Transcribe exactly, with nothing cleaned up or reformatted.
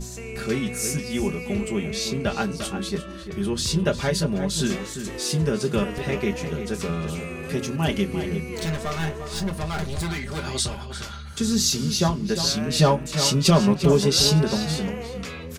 可以刺激我的工作有新的案子出现，比如说新的拍摄模式，新的这个 package 的这个可以去卖给别人，新的方案，新的方案，你这个语汇好少，就是行销，你的行销，行销有没有多一些新的东西？